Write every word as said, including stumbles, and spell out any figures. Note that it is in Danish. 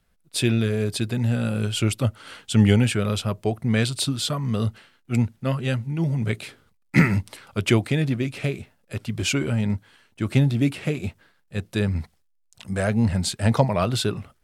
til, øh, til den her øh, søster, som Jonas jo ellers har brugt en masse tid sammen med. Sådan, nå ja, nu er hun væk. Og Joe Kennedy vil ikke have, at de besøger hende. Joe Kennedy vil ikke have, at øh, hverken hans, han kommer der aldrig selv,